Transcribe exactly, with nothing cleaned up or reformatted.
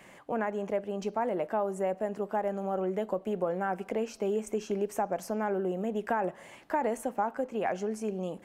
Una dintre principalele cauze pentru care numărul de copii bolnavi crește este și lipsa personalului medical, care să facă triajul zilnic.